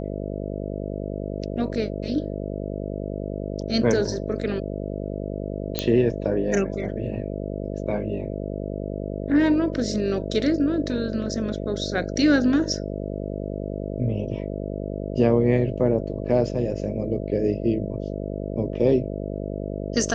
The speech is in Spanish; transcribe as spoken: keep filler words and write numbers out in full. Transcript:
Ok. Entonces, pero, ¿por qué no? Sí, está bien, ¿Pero está qué? bien, está bien. Ah, no, pues si no quieres, ¿no? Entonces no hacemos pausas activas más. Mira, ya voy a ir para tu casa y hacemos lo que dijimos, ¿ok?